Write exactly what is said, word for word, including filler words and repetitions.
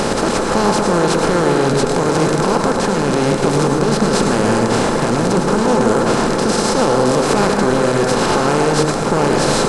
Prosperous periods are the opportunity of the businessman and of the promoter to sell the factory at its highest price.